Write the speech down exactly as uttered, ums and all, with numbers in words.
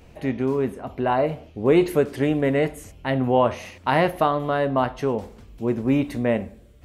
to do is apply, wait for three minutes and wash. I have found my macho with wheat men.